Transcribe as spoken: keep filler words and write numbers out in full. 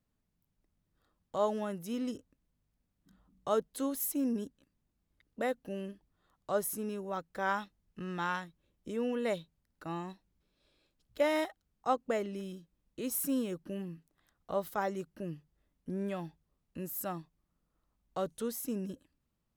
Ɔ̀ŋwɔ̀njili, ɔ̀túsìmì kpɛ́kùŋ ɔ̀sìmìwàka màa íwúlɛ̀ kɔ́n. Kɛ́ ɔ́ kpɛ̀lì ísìnyɛ̀kùn ɔ̀fàlìkùn nyɔ̀ ǹsɔ̀ŋ ɔ̀túsìmì.